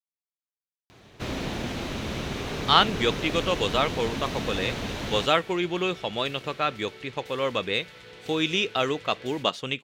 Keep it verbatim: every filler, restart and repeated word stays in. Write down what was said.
আন ব্যক্তিগত বজাৰ কৰোঁতাসকলে বজাৰ কৰিবলৈ সময় নথকা ব্যক্তিসকলৰ বাবে শৈলী আৰু কাপোৰ বাছনি